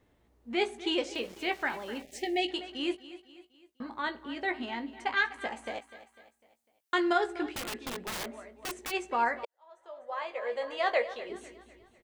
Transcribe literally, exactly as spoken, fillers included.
This key is shaped differently to make it easy on either hand to access it. On most computer keyboards, the spacebar is also wider than the other keys.